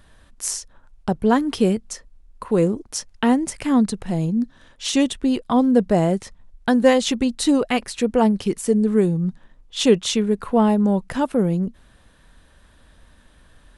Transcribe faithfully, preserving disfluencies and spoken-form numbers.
A blanket, quilt and counterpane should be on the bed, and there should be two extra blankets in the room should she require more covering.